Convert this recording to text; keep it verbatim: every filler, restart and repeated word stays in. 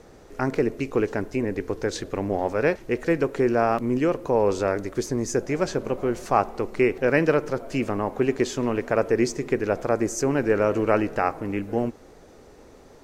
Anche le piccole cantine di potersi promuovere, e credo che la miglior cosa di questa iniziativa sia proprio il fatto che rendere attrattiva, no, quelle che sono le caratteristiche della tradizione e della ruralità, quindi il buon